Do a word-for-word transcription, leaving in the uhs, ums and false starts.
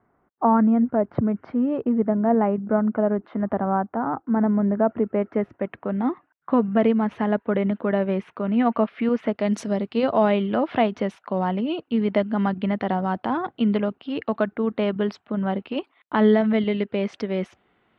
Onion, పచ్చిమిర్చి ఈ విధంగా లైట్ బ్రౌన్ కలర్ వచ్చిన తర్వాత మనం ముందుగా ప్రిపేర్ చేసి పెట్టుకున్న కొబ్బరి మసాలా పొడిని కూడా వేసుకొని ఒక ఫ్యూ సెకండ్స్ వరకు ఆయిల్లో ఫ్రై చేసుకోవాలి. ఈ విధంగా మగ్గిన తర్వాత ఇందులోకి ఒక టూ టేబుల్ స్పూన్ వరకు అల్లం వెల్లుల్లి పేస్ట్ వేసి